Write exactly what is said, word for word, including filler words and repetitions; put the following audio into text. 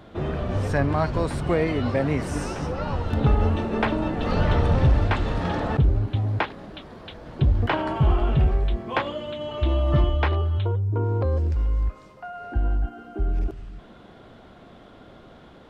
San Marco Square in Venice.